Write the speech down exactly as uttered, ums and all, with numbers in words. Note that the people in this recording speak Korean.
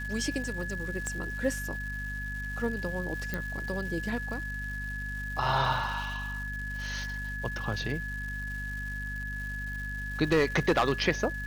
무의식인지 뭔지 모르겠지만 그랬어. 그러면 너는 어떻게 할 거야? 너는 얘기할 거야? 아 어떡하지? 근데 그때 나도 취했어?